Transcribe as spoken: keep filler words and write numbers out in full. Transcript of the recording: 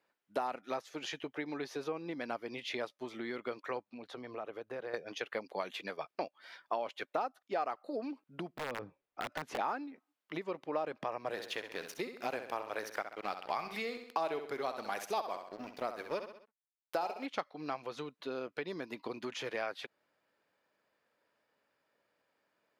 Dar la sfârșitul primului sezon nimeni n-a venit și i-a spus lui Jurgen Klopp mulțumim, la revedere, încercăm cu altcineva. Nu, au așteptat, iar acum, după atâția ani, Liverpool are palmares Champions League, are palmares campionatul Angliei, are o perioadă mai slabă acum, într-adevăr, dar nici acum n-am văzut pe nimeni din conducerea